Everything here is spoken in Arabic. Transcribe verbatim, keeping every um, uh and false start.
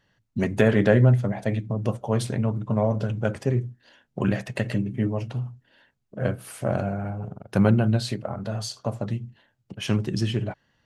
متداري دايما، فمحتاج يتنضف كويس لأنه بيكون عرضة للبكتيريا والاحتكاك اللي فيه برضه. آه، فأتمنى الناس يبقى عندها الثقافة دي عشان ما تأذيش اللي